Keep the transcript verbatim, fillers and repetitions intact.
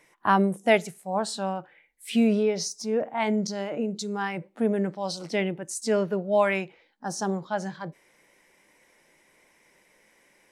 I'm thirty-four, so few years to end uh, into my premenopausal journey, but still the worry as someone who hasn't had